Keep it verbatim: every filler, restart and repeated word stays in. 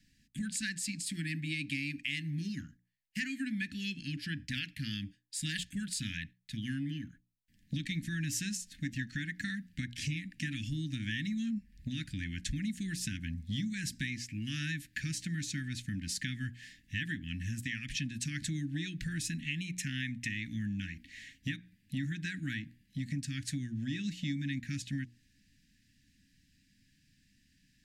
courtside seats to an N B A game, and more. Head over to MichelobUltra.com slash courtside to learn more. Looking for an assist with your credit card but can't get a hold of anyone? Luckily, with twenty-four seven U S-based live customer service from Discover, everyone has the option to talk to a real person anytime, day or night. Yep, you heard that right. You can talk to a real human in customer